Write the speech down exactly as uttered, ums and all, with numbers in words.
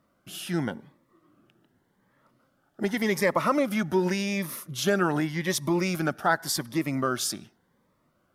human. Let me give you an example. How many of you believe, generally, you just believe in the practice of giving mercy?